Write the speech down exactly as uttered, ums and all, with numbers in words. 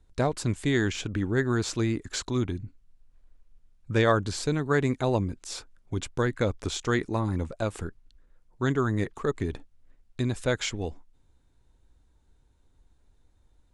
Doubts and fears should be rigorously excluded. They are disintegrating elements which break up the straight line of effort, rendering it crooked, ineffectual.